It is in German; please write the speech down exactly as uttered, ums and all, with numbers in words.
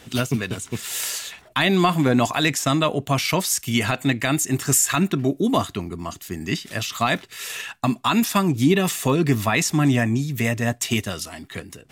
lassen wir das. Einen machen wir noch. Alexander Opaschowski hat eine ganz interessante Beobachtung gemacht, finde ich. Er schreibt, am Anfang jeder Folge weiß man ja nie, wer der Täter sein könnte.